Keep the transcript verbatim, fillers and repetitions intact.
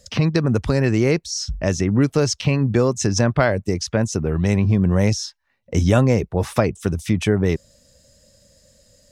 Kingdom of the Planet of the Apes. As a ruthless king builds his empire at the expense of the remaining human race, a young ape will fight for the future of apes.